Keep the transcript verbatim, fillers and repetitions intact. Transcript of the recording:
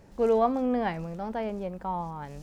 กูรู้ว่ามึงเหนื่อยมึงต้องใจเย็นๆก่อน